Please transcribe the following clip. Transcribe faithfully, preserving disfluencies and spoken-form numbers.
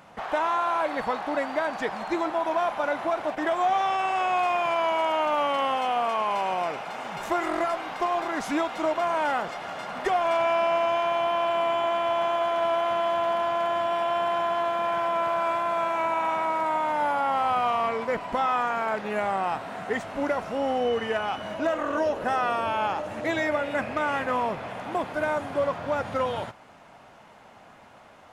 Está, y le faltó un enganche. Diego el Modo va para el cuarto tiro. ¡Gol! Ferran Torres y otro más. ¡Gol! De España. Es pura furia. La Roja elevan las manos mostrando los cuatro.